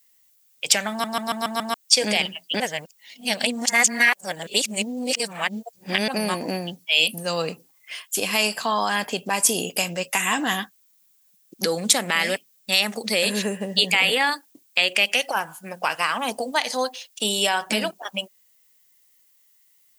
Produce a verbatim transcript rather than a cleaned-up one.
để cho nó ngon ngon ngon ngon ngon chưa kể là gần như em na na rồi là ít mấy mấy cái món ăn ngon thế rồi. Chị hay kho thịt ba chỉ kèm với cá mà. Đúng chuẩn bà luôn. Nhà em cũng thế. Thì cái cái cái cái quả quả gáo này cũng vậy thôi. Thì cái ừ. lúc mà mình